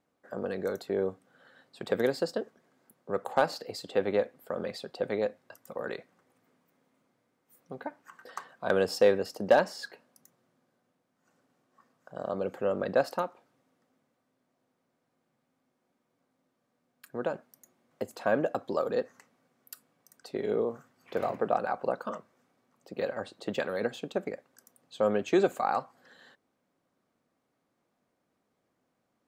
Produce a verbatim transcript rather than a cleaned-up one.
I'm going to go to Certificate Assistant, request a certificate from a certificate authority. Okay. I'm going to save this to desk. Uh, I'm going to put it on my desktop. We're done. It's time to upload it to developer dot apple dot com to get our to generate our certificate. So I'm going to choose a file.